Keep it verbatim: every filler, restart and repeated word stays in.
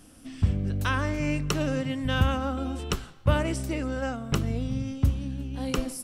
I ain't good enough, but he still love me.